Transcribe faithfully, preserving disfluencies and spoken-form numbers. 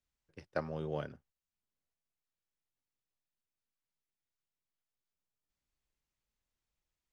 que está muy bueno.